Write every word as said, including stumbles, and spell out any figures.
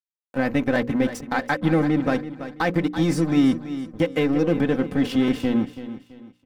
And I think that I could make, I, I, you know what I mean? Like, I could easily get a little bit of appreciation